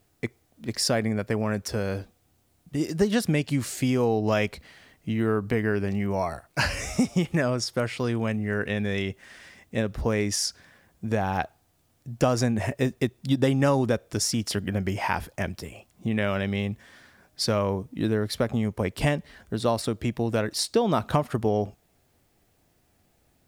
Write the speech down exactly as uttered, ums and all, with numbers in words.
exciting that they wanted to, they just make you feel like you're bigger than you are, you know, especially when you're in a, in a place that doesn't, it, it they know that the seats are going to be half empty, you know what I mean? So they're expecting you to play Kent. There's also people that are still not comfortable